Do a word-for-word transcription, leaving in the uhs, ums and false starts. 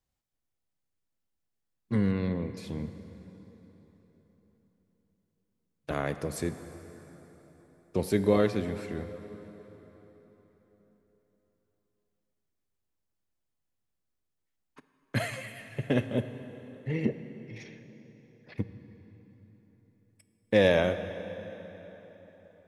Hum, sim. Ah, então você, então você gosta de um frio. É,